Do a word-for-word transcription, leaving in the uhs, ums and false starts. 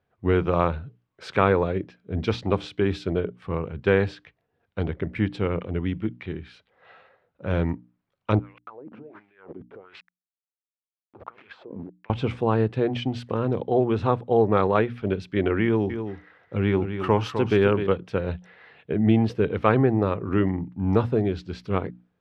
with a skylight and just enough space in it for a desk and a computer and a wee bookcase. Um, and I like going there because I've got this sort of butterfly attention span. I always have all my life, and it's been a real, real a real, real cross, cross to bear, to bear. But uh, it means that if I'm in that room, nothing is distracting.